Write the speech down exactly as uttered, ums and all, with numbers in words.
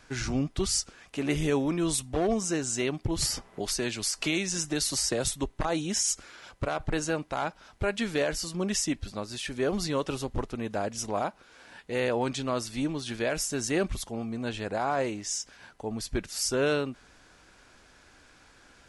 juntos, que ele reúne os bons exemplos, ou seja, os cases de sucesso do país, para apresentar para diversos municípios. Nós estivemos em outras oportunidades lá, é, onde nós vimos diversos exemplos, como Minas Gerais, como Espírito Santo.